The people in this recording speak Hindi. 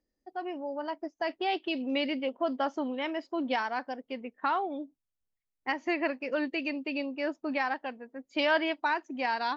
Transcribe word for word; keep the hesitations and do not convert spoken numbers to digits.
तो कभी वो वाला किस्सा किया है कि मेरी देखो दस उंगलियां, मैं इसको ग्यारह करके दिखाऊं? ऐसे करके उल्टी गिनती गिन के उसको ग्यारह कर देते, छह और ये पांच, ग्यारह।